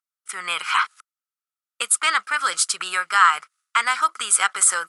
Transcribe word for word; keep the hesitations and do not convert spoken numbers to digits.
Thunerja. It's been a privilege to be your guide, and I hope these episodes